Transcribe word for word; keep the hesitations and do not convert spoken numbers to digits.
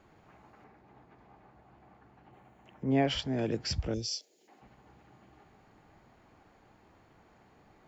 няшный алиэкспресс